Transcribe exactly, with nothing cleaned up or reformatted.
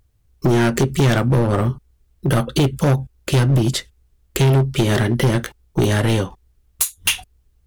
nyaka ki pyeraboro dok ipok ki abic kelo pyeradek wi aryo.